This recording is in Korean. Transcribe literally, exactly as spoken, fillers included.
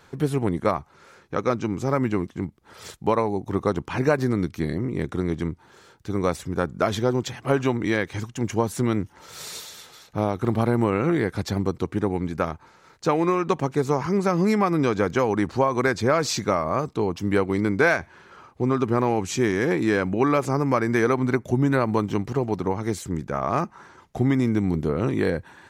햇볕을 보니까 약간 좀 사람이 좀, 좀 뭐라고 그럴까 좀 밝아지는 느낌, 예, 그런 게 좀 드는 것 같습니다. 날씨가 좀 제발 좀, 예, 계속 좀 좋았으면, 아, 그런 바람을, 예, 같이 한번 또 빌어봅니다. 자, 오늘도 밖에서 항상 흥이 많은 여자죠. 우리 부하거래 재하 씨가 또 준비하고 있는데, 오늘도 변함없이, 예, 몰라서 하는 말인데 여러분들의 고민을 한번 좀 풀어보도록 하겠습니다. 고민 있는 분들, 예,